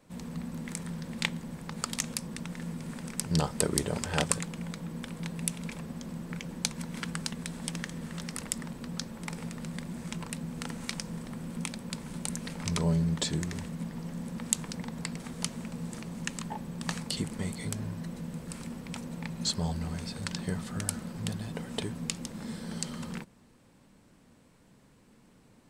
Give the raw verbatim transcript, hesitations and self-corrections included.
Not that we don't have it. I'm going to keep making small noises here for a minute or two.